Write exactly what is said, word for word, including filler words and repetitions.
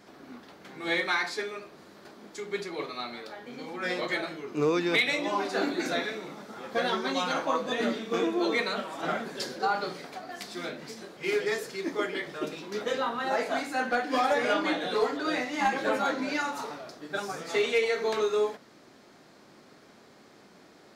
నువ్వేం యాక్షన్ చూపించకూడదు నా మీద. నేనేం చూపించాను సైలెంట్ ఓకేనా? చూడండి he will just keep quiet like dummy like me sir but don't do any action on me also చెయ్యకూడదు.